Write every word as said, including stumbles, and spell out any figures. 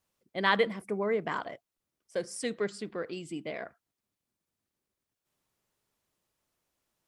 and I didn't have to worry about it. So super, super easy there.